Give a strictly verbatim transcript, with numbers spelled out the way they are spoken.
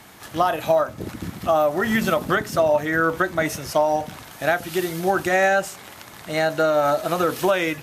light it hard. Uh, we're using a brick saw here, brick mason saw, and after getting more gas and uh, another blade,